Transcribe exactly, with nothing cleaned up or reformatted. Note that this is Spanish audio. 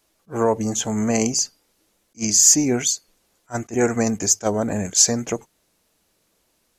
Robinson Mays y Sears anteriormente estaban en el centro.